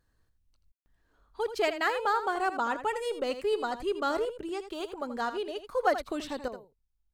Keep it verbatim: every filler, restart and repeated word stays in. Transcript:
હું ચેન્નાઈમાં મારા બાળપણની બેકરીમાંથી મારી પ્રિય કેક મંગાવીને ખૂબ જ ખુશ હતો.